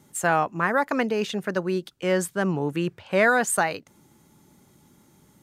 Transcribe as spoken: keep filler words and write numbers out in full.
So my recommendation for the week is the movie Parasite.